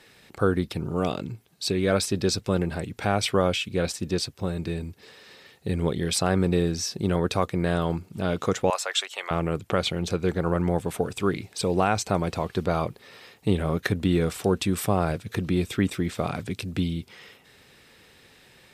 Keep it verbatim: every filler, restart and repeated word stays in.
Purdy can run. So you got to stay disciplined in how you pass rush. You got to stay disciplined in in what your assignment is. You know, we're talking now, uh, Coach Wallace actually came out under the presser and said they're going to run more of a four three. So last time I talked about, you know, it could be a four two five, it could be a three three five, it could be